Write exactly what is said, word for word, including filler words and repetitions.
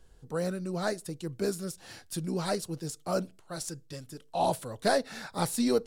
Brand new heights. Take your business to new heights with this unprecedented offer, okay? I'll see you at